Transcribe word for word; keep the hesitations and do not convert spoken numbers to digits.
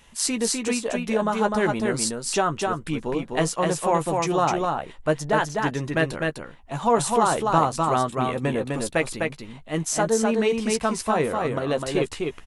See the street at the Omaha terminus jumped with people as on the fourth of July, but that didn't matter. A horsefly buzzed round me a minute prospecting, and suddenly made his campfire on my left hip.